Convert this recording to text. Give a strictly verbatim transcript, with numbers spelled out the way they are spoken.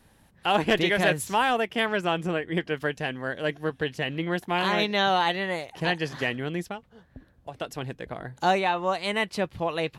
Oh yeah, Jacob said, "Smile. The camera's on, so like we have to pretend we're like we're pretending we're smiling." I like, know. I didn't. Can I just genuinely smile? Oh, I thought someone hit the car. Oh yeah. Well, in a Chipotle